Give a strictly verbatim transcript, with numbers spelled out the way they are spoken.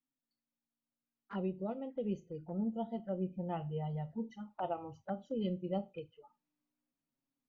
Habitualmente viste con un traje tradicional de Ayacucho para mostrar su identidad quechua.